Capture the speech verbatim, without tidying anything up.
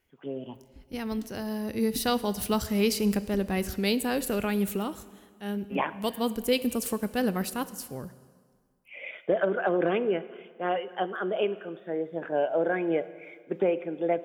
te kleuren. Ja, want uh, u heeft zelf al de vlag gehesen in Capelle bij het gemeentehuis, de oranje vlag. Um, ja. wat, wat betekent dat voor Capelle? Waar staat het voor? De or- oranje, ja, aan, aan de ene kant zou je zeggen, oranje betekent letterlijk